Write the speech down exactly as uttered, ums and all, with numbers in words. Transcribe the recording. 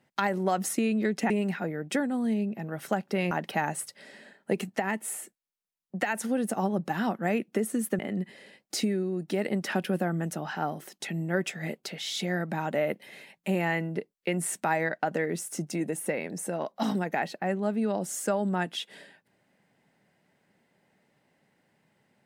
I love seeing your tagging, how you're journaling and reflecting podcast. Like that's, that's what it's all about, right? This is the to get in touch with our mental health, to nurture it, to share about it, and inspire others to do the same. So, oh my gosh, I love you all so much